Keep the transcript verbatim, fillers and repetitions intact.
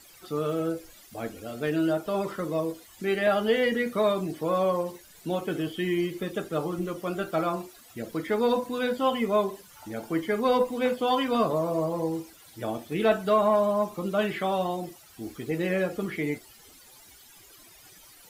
Malgré la cheval, mais l'herné comme fort. Monte dessus, faites par une pointe de talent. Y'a peu de chevaux pour les rivaux, y'a peu de chevaux pour les rivaux. Y'a un tri là-dedans, comme dans les chambres, ou que des comme chez les